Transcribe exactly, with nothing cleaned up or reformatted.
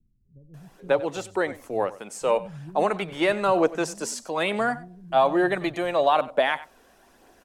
that we'll just bring forth. And so I want to begin, though, with this disclaimer. Uh, we're going to be doing a lot of back